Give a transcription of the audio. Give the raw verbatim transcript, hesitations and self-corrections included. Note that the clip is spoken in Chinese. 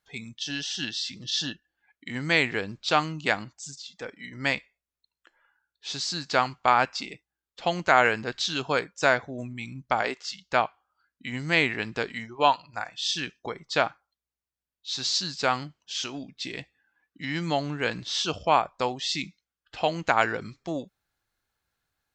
凭知识行事，愚昧人张扬自己的愚昧。十四章八节，通达人的智慧在乎明白己道，愚昧人的愚妄乃是诡诈。十四章十五节，愚蒙人是话都信，通达人不